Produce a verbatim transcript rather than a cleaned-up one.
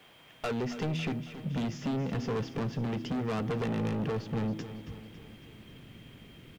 A listing should be seen as a responsibility rather than an endorsement.